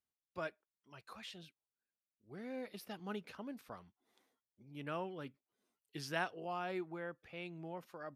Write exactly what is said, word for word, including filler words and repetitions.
But my question is, where is that money coming from? You know, like, is that why we're paying more for our